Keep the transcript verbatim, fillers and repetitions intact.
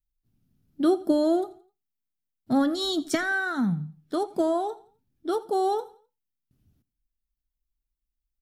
どこ？お兄ちゃん、どこ？どこ？